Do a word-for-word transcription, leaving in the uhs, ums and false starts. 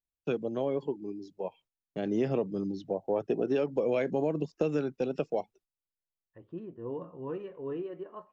يبقى ان هو يخرج من المصباح، يعني يهرب من المصباح، وهتبقى دي اكبر، وهيبقى برضه اختزل الثلاثه في واحده. اكيد هو، وهي وهي دي اصلا